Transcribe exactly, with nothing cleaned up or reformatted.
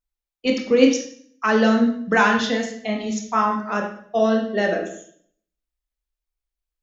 It creeps along branches and is found at all levels.